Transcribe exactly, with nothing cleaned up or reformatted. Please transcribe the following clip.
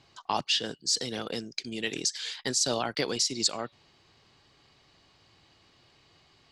options, you know, in communities. And so our gateway cities are